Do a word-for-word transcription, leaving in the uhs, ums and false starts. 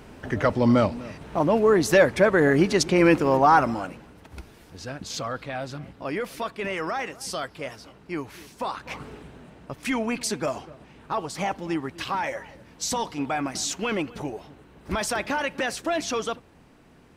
A couple of mil. Oh, no worries there. Trevor here, he just came into a lot of money. Is that sarcasm? Oh, you're fucking A right at sarcasm. You fuck. A few weeks ago, I was happily retired, sulking by my swimming pool. And my psychotic best friend shows up